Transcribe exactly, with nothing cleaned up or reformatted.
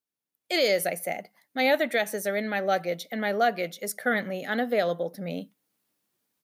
It is, I said. My other dresses are in my luggage, and my luggage is currently unavailable to me.